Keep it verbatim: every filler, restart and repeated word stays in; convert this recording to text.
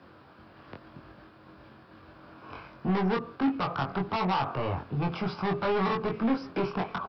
Ну вот ты пока туповатая. Я чувствую, по Европе плюс песня